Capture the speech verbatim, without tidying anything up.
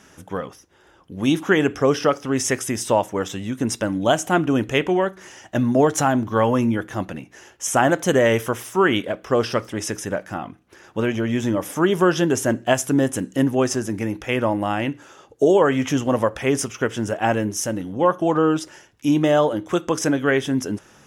growth. We've created ProStruct three sixty software so you can spend less time doing paperwork and more time growing your company. Sign up today for free at Pro Struct three sixty dot com. Whether you're using our free version to send estimates and invoices and getting paid online, or you choose one of our paid subscriptions that add in sending work orders, email, and QuickBooks integrations, and